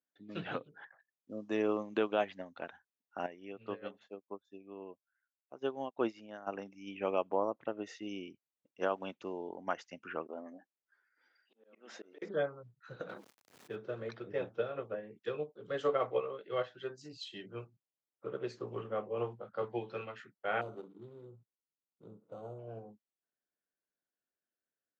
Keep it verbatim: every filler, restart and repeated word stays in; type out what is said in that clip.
Não deu não deu não deu gás não, cara. Aí eu tô vendo Não. se eu consigo fazer alguma coisinha além de jogar bola pra ver se eu aguento mais tempo jogando, né. É, E você? tá pegando. Eu também tô Pois é. tentando, velho. Eu não mas jogar bola eu acho que eu já desisti, viu. Toda vez que eu vou jogar bola eu acabo voltando machucado ali, então